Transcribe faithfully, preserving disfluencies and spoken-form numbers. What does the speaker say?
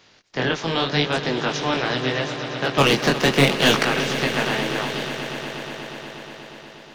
Telefono dei baten kasuan, adibidez, gertatu litzateke elkarrizketara eno.